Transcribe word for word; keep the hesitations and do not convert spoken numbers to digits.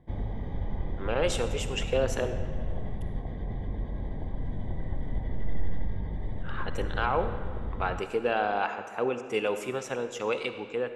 ماشي مفيش مشكلة سلم. هتنقعه بعد كده هتحاول ت- لو في مثلا شوائب وكده